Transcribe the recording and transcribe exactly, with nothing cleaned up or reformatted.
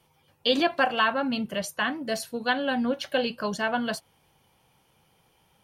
Ella parlava mentrestant, desfogant l'enuig que li causaven les paraules.